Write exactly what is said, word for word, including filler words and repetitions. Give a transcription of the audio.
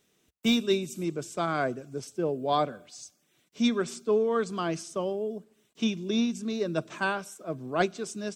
He leads me beside the still waters. He restores my soul. He leads me in the paths of righteousness